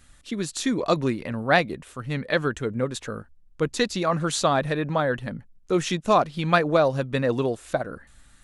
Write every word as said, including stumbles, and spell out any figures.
She was too ugly and ragged for him ever to have noticed her, but Titty on her side had admired him, though she thought he might well have been a little fatter.